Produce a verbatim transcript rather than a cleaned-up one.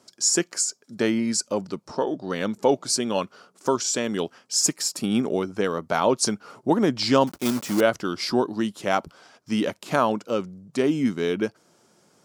six days of the program, focusing on First Samuel sixteen or thereabouts. And we're going to jump into, after a short recap, the account of David